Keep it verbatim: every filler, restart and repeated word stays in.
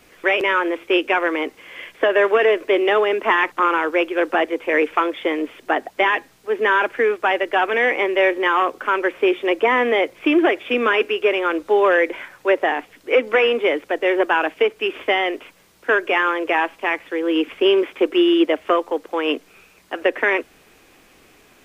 right now in the state government. So there would have been no impact on our regular budgetary functions, but that was not approved by the governor, and there's now conversation again that seems like she might be getting on board with a, it ranges, but there's about a fifty cent per gallon gas tax relief seems to be the focal point of the current